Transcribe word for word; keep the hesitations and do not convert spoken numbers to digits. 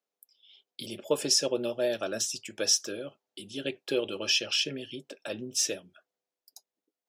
Il est professeur honoraire à l'Institut Pasteur et directeur de recherche émérite à l'Inserm.